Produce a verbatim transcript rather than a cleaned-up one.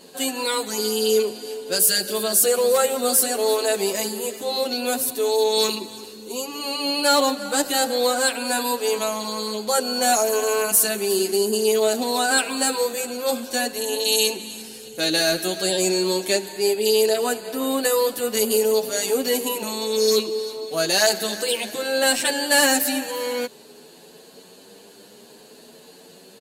عظيم فستبصر ويبصرون بأيكم المفتون إن ربك هو أعلم بمن ضل عن سبيله وهو أعلم بالمهتدين فلا تطع المكذبين ودوا لو تدهن فيدهنون ولا تطع كل حلاف